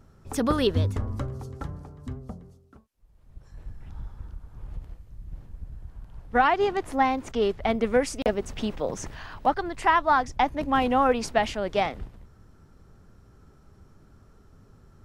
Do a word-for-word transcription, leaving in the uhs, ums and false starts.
to believe it. Variety of its landscape and diversity of its peoples. Welcome to Travelog's Ethnic Minority Special again.